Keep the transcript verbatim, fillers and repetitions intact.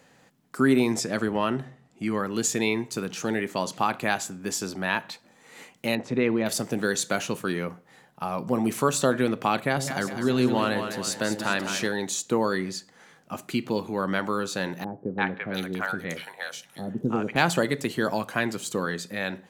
Greetings, everyone. You are listening to the Trinity Falls podcast. This is Matt, and today we have something very special for you. Uh, when we first started doing the podcast, yes, I, really I really wanted, wanted to spend time, time sharing stories of people who are members and active, active in the congregation, in the congregation here. Uh, because uh, in the pastor, I get to hear all kinds of stories, and